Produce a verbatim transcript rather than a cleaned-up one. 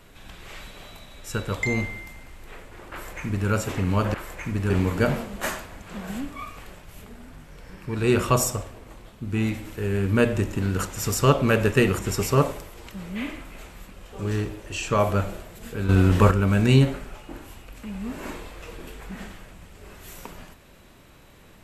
ستقوم بدراسة المواد المرجعة واللي هي خاصة بمادة الاختصاصات، مادتي الاختصاصات والشعبة البرلمانية